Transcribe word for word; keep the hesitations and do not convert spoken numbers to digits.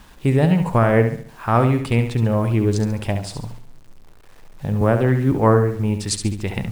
He then inquired how you came to know he was in the castle, and whether you ordered me to speak to him.